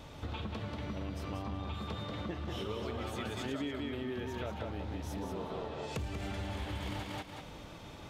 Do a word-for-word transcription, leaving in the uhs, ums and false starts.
That one small. Well, when you see this maybe, maybe this truck will make me small.